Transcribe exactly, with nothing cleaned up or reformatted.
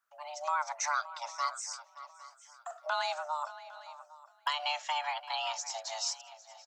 But he's more of a drunk, if that's believable. My new favorite thing is to just